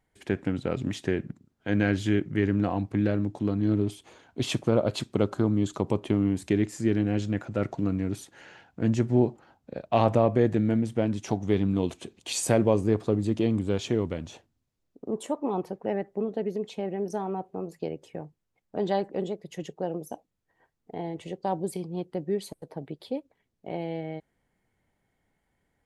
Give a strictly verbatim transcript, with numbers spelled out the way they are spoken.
tespit etmemiz lazım. İşte enerji verimli ampuller mi kullanıyoruz? Işıkları açık bırakıyor muyuz, kapatıyor muyuz? Gereksiz yere enerji ne kadar kullanıyoruz? Önce bu e, adabı edinmemiz bence çok verimli olur. Kişisel bazda yapılabilecek en güzel şey o bence. Çok mantıklı. Evet, bunu da bizim çevremize anlatmamız gerekiyor. Öncelikle, öncelikle çocuklarımıza. Ee, çocuklar bu zihniyette büyürse tabii ki ee,